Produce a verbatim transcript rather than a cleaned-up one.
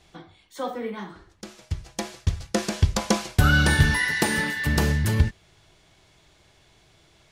twelve thirty now.